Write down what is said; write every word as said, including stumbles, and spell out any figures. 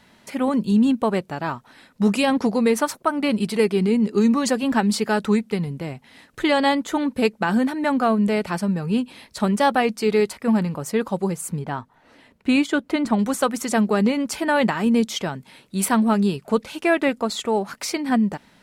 새로운 이민법에 따라 무기한 구금에서 석방된 이들에게는 의무적인 감시가 도입되는데 풀려난 총 백사십일 명 가운데 다섯 명이 전자발찌를 착용하는 것을 거부했습니다. 빌 쇼튼 정부 서비스 장관은 채널 나인에 출연, 이 상황이 곧 해결될 것으로 확신한다.